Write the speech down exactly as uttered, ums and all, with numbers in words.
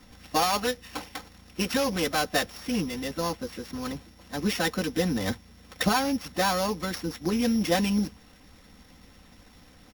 Father? He told me about that scene in his office this morning. I wish I could have been there. Clarence Darrow versus William Jennings